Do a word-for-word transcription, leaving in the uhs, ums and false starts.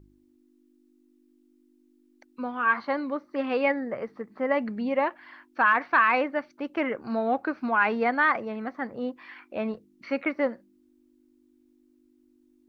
ما هو عشان بُصّي هي ال السلسلة كبيرة، فعارفة عايزة أفتكر مواقف معيّنة، يعني مثلًا إيه، يعني فكرة إن